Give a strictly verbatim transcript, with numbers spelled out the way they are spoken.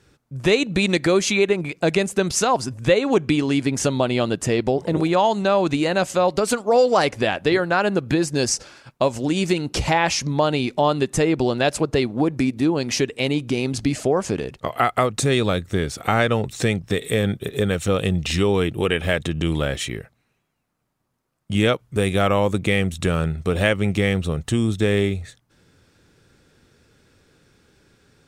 they'd be negotiating against themselves. They would be leaving some money on the table, and we all know the N F L doesn't roll like that. They are not in the business of leaving cash money on the table, and that's what they would be doing should any games be forfeited. I'll tell you like this. I don't think the N F L enjoyed what it had to do last year. Yep, they got all the games done, but having games on Tuesdays,